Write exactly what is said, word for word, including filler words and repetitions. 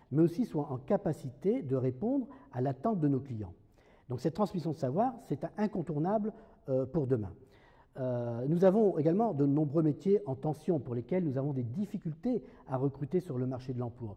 mais aussi soit en capacité de répondre à l'attente de nos clients. Donc cette transmission de savoir, c'est incontournable euh, pour demain. Euh, nous avons également de nombreux métiers en tension pour lesquels nous avons des difficultés à recruter sur le marché de l'emploi.